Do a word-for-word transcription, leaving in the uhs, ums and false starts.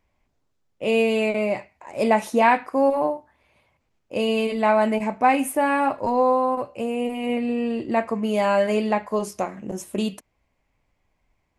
Eh, el ajiaco, eh, la bandeja paisa o el- la comida de la costa, los fritos.